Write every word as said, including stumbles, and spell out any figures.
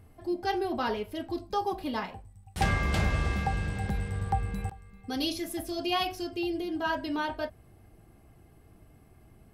Cooker में उबाले फिर कुत्तों को खिलाए। मनीष सिसोदिया एक सौ तीन दिन बाद बीमार पत्नी